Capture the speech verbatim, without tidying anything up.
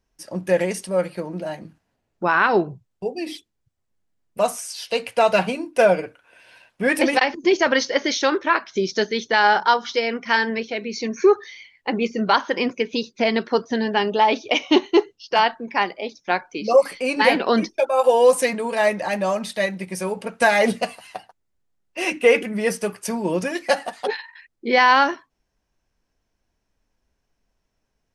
und der Rest war ich online. Wow. Komisch. Was steckt da dahinter? Würde ich weiß es nicht, aber es ist schon praktisch, dass ich da aufstehen kann, mich ein bisschen, puh, ein bisschen Wasser ins Gesicht, Zähne putzen und dann gleich starten kann. Echt praktisch. Noch in Nein, der Pyjama-Hose nur ein, ein anständiges Oberteil. Geben wir es doch zu, oder? Ja.